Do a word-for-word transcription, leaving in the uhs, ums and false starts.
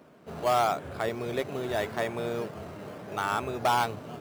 ว่าใครมือเล็กมือใหญ่ใครมือหนามือบาง